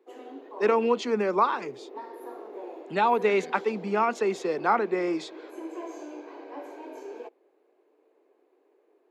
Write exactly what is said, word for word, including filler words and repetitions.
They don't want you in their lives. Nowadays, I think Beyonce said, nowadays,